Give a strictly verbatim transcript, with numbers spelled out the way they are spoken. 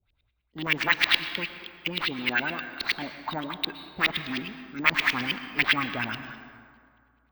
Les activités générales sont comptes, papier, machin et gendarme.